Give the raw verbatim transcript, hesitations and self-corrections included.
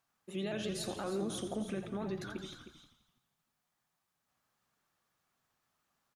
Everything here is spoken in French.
Le village et son hameau sont complètement détruits.